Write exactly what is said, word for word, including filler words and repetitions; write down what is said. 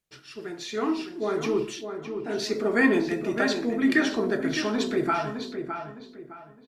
subvencions o ajuts, tant si provenen d'entitats públiques com de persones privades.